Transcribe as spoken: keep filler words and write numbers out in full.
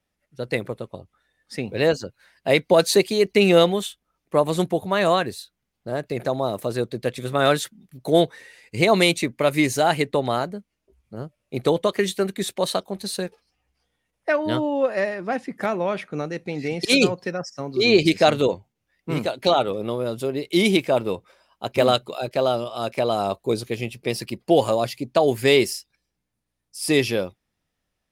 Já tem o protocolo. Sim. Beleza? Aí pode ser que tenhamos provas um pouco maiores, né? Tentar uma, fazer tentativas maiores com realmente para visar a retomada, né? Então eu tô acreditando que isso possa acontecer. É o, é, vai ficar, lógico, na dependência e, da alteração dos E, Ricardo, hum. Rica, claro, não, e, Ricardo, aquela, hum. aquela, aquela coisa que a gente pensa que, porra, eu acho que talvez seja